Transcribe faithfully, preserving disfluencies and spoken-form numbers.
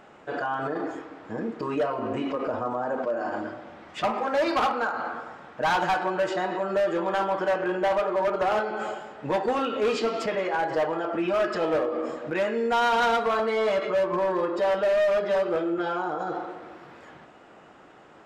कान तो या उद्दीपक हमार परान সম্পূর্ণ এই ভাবনা। রাধা কুণ্ড, শ্যাম কুণ্ড, যমুনা, মথুরা, বৃন্দাবন, গোবর্ধন, গোকুল এইসব ছেড়ে আর যাব না প্রিয়, চলো বৃন্দাবনে প্রভু চলো জগন্নাথ।